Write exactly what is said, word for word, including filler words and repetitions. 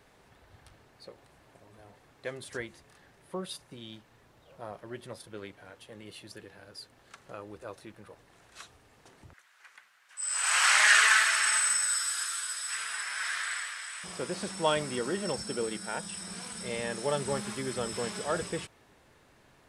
So I'll now demonstrate first the uh, original stability patch and the issues that it has uh, with altitude control. So this is flying the original stability patch, and what I'm going to do is I'm going to artificially